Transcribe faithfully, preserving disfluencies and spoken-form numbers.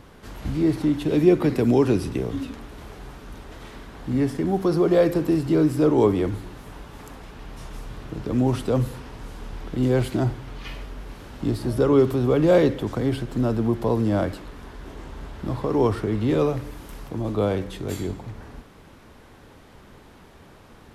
Если человек это может сделать, если ему позволяет это сделать здоровьем, потому что, конечно, если здоровье позволяет, то, конечно, это надо выполнять. Но хорошее дело помогает человеку.